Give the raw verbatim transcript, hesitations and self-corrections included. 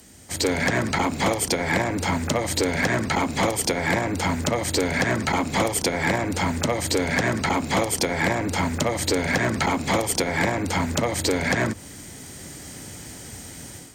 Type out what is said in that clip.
The hand pump of the hand pump of the hand pump of the hand pump of the hand pump of the hand pump of the hand pump of the hand pump of the hand pump of the hand pump of the hand